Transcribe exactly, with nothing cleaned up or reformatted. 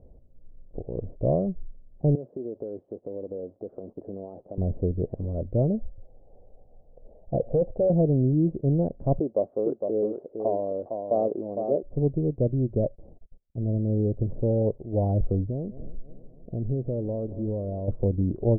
four star. And you'll see that there's just a little bit of difference between the last time I saved it and when I've done it. Alright, so let's go ahead and use in that copy buffer, buffer is, is our, our file that we want to get. So we'll do a wget, and then I'm going to do a control Y for yank. And here's our large U R L for the org